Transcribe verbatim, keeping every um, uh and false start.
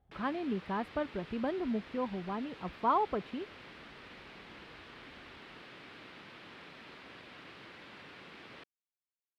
ચોખાની નિકાસ પર પ્રતિબંધ મૂક્યો હોવાની અફવાઓ પછી